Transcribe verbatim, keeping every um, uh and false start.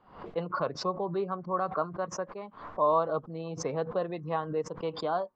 इन खर्चों को भी हम थोड़ा कम कर सकें और अपनी सेहत पर भी ध्यान दे सकें। क्या